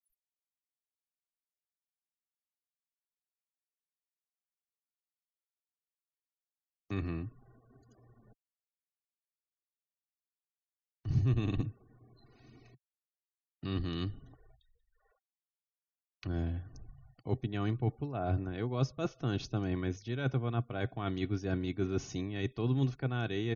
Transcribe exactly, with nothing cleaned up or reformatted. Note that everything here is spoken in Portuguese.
Uhum. Uhum. É. Opinião impopular, né? Eu gosto bastante também, mas direto eu vou na praia com amigos e amigas assim, aí todo mundo fica na areia